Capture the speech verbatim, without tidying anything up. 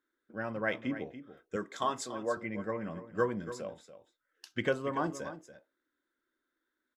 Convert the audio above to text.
around the right people. They're constantly working and growing on growing themselves because of their mindset.